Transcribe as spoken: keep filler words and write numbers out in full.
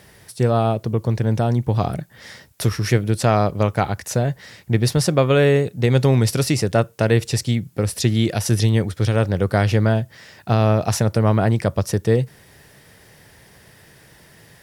Chtěla, to byl kontinentální pohár, což už je docela velká akce. Kdybychom se bavili, dejme tomu mistrovství světa, tady v český prostředí asi zřejmě uspořádat nedokážeme, uh, asi na to nemáme ani kapacity.